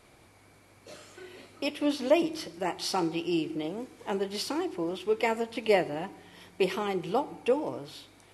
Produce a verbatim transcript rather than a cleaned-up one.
It was late that Sunday evening, and the disciples were gathered together behind locked doors